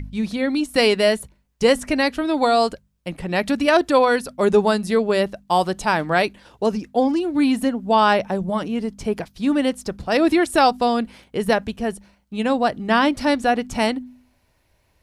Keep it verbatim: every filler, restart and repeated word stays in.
you hear me say this, disconnect from the world and connect with the outdoors or the ones you're with all the time, right? Well, the only reason why I want you to take a few minutes to play with your cell phone is that because, you know what, nine times out of ten,